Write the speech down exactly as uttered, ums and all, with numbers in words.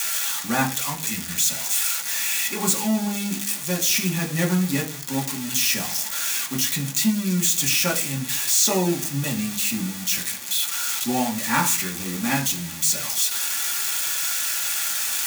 wrapped up in herself. It was only that she had never yet broken the shell, which continues to shut in so many human chickens, long after they imagine themselves